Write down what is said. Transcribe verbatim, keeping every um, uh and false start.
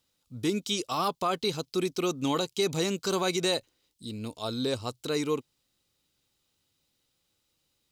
ಬೆಂಕಿ ಆ ಪಾಟಿ ಹತ್ತುರಿತಿರೋದ್ ನೋಡಕ್ಕೇ ಭಯಂಕರವಾಗಿದೆ. ಇನ್ನು ಅಲ್ಲೇ ಹತ್ರ ಇರೋರ್